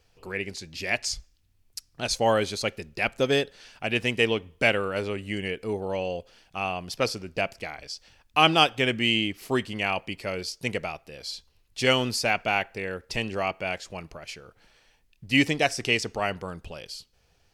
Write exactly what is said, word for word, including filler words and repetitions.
great against the Jets. As far as just like the depth of it, I did think they looked better as a unit overall, um, especially the depth guys. I'm not going to be freaking out because think about this. Jones sat back there, ten dropbacks, one pressure. Do you think that's the case if Brian Burns plays?